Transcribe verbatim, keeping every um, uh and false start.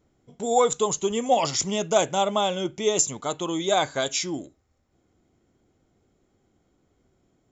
Тупой в том, что не можешь мне дать нормальную песню, которую я хочу.